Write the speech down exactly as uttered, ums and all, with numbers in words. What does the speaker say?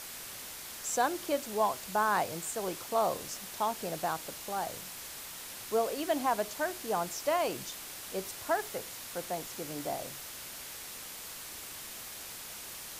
Some kids walked by in silly clothes, talking about the play. We'll even have a turkey on stage. It's perfect for Thanksgiving Day.